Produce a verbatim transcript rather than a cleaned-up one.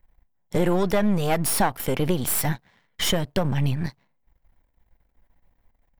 Ro dem ned, sakfører Vilse, skjøt dommeren inn.